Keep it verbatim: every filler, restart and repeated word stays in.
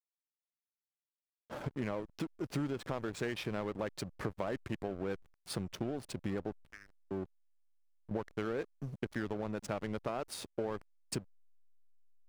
you know, th- through this conversation, I would like to provide people with some tools to be able to work through it if you're the one that's having the thoughts, or to